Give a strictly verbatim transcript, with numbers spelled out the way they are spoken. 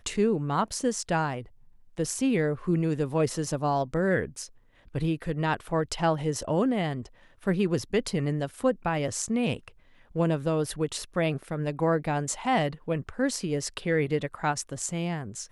Two Mopses died, the seer who knew the voices of all birds, but he could not foretell his own end, for he was bitten in the foot by a snake, one of those which sprang from the Gorgon's head when Perseus carried it across the sands.